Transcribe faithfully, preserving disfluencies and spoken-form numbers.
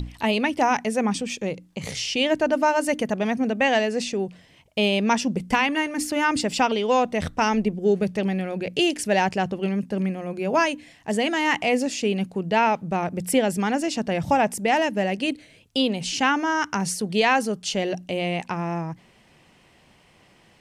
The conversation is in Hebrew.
האם הייתה איזה משהו שהכשיר את הדבר הזה? כי אתה באמת מדבר על איזשהו משהו בטיימליין מסוים, שאפשר לראות איך פעם דיברו בטרמינולוגיה X, ולאט לאט עוברים בטרמינולוגיה Y, אז האם היה איזושהי נקודה בציר הזמן הזה, שאתה יכול להצביע עליה ולהגיד, הנה, שמה הסוגיה הזאת של